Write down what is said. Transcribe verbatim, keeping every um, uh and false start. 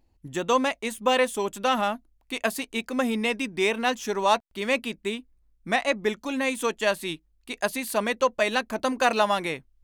ਜਦੋਂ ਮੈਂ ਇਸ ਬਾਰੇ ਸੋਚਦਾ ਹਾਂ ਕਿ ਅਸੀਂ ਇੱਕ ਮਹੀਨੇ ਦੀ ਦੇਰ ਨਾਲ ਸ਼ੁਰੂਆਤ ਕਿਵੇਂ ਕੀਤੀ, ਮੈਂ ਇਹ ਬਿਲਕੁਲ ਨਹੀਂ ਸੋਚਿਆ ਸੀ ਕਿ ਅਸੀਂ ਸਮੇਂ ਤੋਂ ਪਹਿਲਾਂ ਖ਼ਤਮ ਕਰ ਲਵਾਂਗੇ।